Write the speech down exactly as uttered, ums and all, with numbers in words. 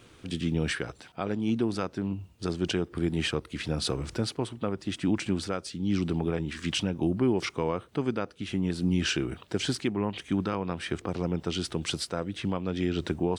w dziedzinie oświaty. Ale nie idą za tym zazwyczaj odpowiednie środki finansowe. W ten sposób, nawet jeśli uczniów z racji niżu demograficznego ubyło w szkołach, to wydatki się nie zmniejszyły. Te wszystkie bolączki udało nam się parlamentarzystom przedstawić i mam nadzieję, że te głosy